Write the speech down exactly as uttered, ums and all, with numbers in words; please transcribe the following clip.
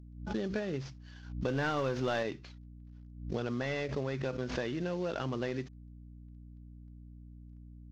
in pace. But now it's like when a man can wake up and say, you know what, I'm a lady